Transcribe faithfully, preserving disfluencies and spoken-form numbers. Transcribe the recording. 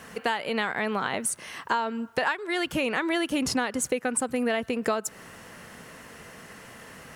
that in our own lives. Um, but I'm really keen, I'm really keen tonight to speak on something that I think God's